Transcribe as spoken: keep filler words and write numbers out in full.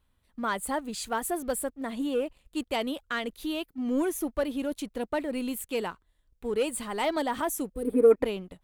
माझा विश्वासच बसत नाहीये की त्यांनी आणखी एक मूळ सुपरहिरो चित्रपट रिलीज केला. पुरे झालाय मला हा सुपरहिरो ट्रेंड.